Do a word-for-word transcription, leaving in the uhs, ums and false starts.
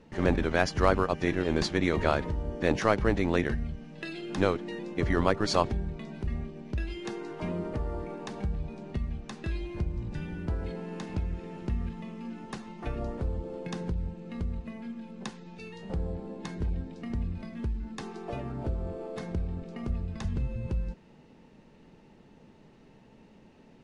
Recommended Avast driver updater in this video guide, then try printing later. Note, if your Microsoft